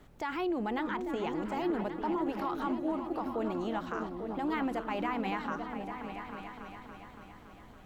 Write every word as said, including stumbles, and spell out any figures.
จะให้หนูมานั่งอัดเสียงจะให้หนูต้องมาวิเคราะห์คำพูดกับคนอย่างนี้เหรอคะแล้วงานมันจะไปได้ไหมอะคะ